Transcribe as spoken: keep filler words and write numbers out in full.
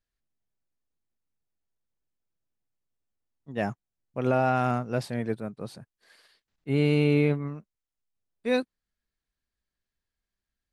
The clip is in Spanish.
Ya, por la, la similitud entonces. Y mm, ¿qué,